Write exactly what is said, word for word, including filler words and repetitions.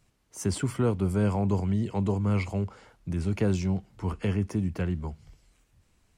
Ces souffleurs de verre endormis endommageront des occasions pour hériter du taliban.